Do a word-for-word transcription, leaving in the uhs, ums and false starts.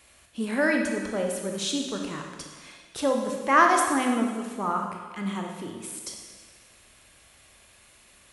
He hurried to the place where the sheep were kept, killed the fattest lamb of the flock, and had a feast.